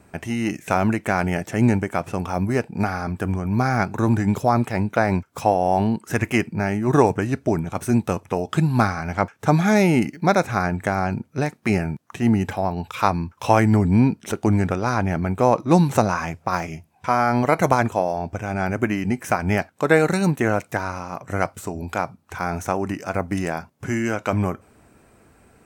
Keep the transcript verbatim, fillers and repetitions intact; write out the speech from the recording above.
ที่สหรัฐอเมริกาเนี่ยใช้เงินไปกับสงครามเวียดนามจำนวนมากรวมถึงความแข็งแกร่งของเศรษฐกิจในยุโรปและญี่ปุ่นนะครับซึ่งเติบโตขึ้นมานะครับทำให้มาตรฐานการแลกเปลี่ยนที่มีทองคำคอยหนุนสกุลเงินดอลลาร์เนี่ยมันก็ล่มสลายไปทางรัฐบาลของประธานาธิบดีนิกสันเนี่ยก็ได้เริ่มเจรจาระดับสูงกับทางซาอุดิอาระเบียเพื่อกำหนด